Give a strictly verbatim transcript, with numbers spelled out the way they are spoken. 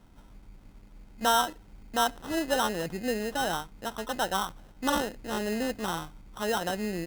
แล้วแล้วให้เวลาหนูอาทิตย์นึงไม่ใช่เหรอแล้วเขาก็แบบว่าไม่งานมันมืดมาเขาอยากได้ที่นี้